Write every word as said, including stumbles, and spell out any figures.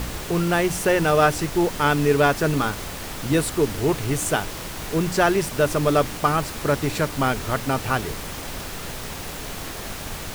उन्नाइस सय नवासीको आम निर्वाचनमा यसको भोट हिस्सा उन्चालिस दशमलव पाँच प्रतिशतमा घट्न थाल्यो।